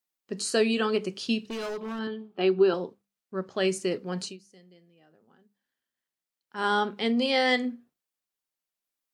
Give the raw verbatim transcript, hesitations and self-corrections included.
But so you don't get to keep the old one, they will replace it once you send in the other one. Um, and then